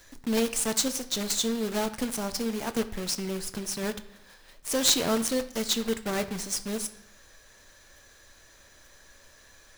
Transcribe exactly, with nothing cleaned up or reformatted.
make such a suggestion without consulting the other person most concerned, so she answered that she would write Missus Smith